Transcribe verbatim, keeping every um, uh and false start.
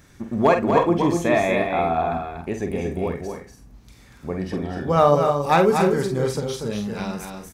What What would you say uh, is a gay voice? What did you learn? Well, I would say there's no such thing as